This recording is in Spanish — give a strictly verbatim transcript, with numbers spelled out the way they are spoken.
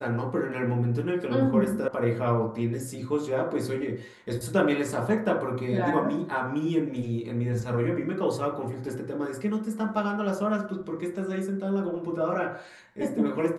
¿no? Pero en el momento en el que a lo mejor Ujú, esta pareja o tienes hijos ya, pues oye, eso también les afecta, porque digo, a claro. mí, a mí en mi, en mi desarrollo, a mí me causaba conflicto este tema de es que no te están pagando las horas, pues ¿por qué estás ahí sentado en la computadora? Este, mejor